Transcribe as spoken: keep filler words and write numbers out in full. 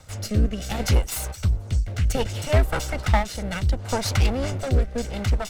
to the edges. Take careful precaution not to push any of the liquid into the